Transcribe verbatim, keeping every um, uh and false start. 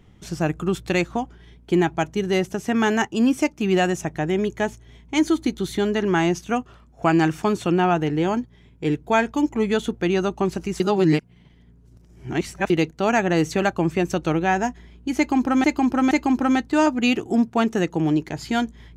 César Cruz Trejo, quien a partir de esta semana inicia actividades académicas en sustitución del maestro Juan Alfonso Nava de León, el cual concluyó su periodo con satisfacción. El director agradeció la confianza otorgada y se compromete, compromete, comprometió a abrir un puente de comunicación